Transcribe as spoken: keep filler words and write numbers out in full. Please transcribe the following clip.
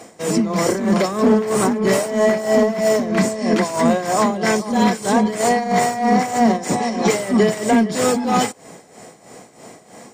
نور اومده ماه عالم سر زده یه دلم تو کاس